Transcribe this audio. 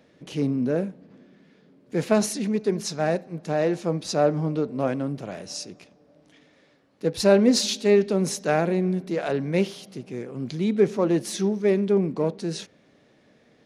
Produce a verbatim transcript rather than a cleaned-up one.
Kinder, befasst sich mit dem zweiten Teil vom Psalm hundertneununddreißig. Der Psalmist stellt uns darin die allmächtige und liebevolle Zuwendung Gottes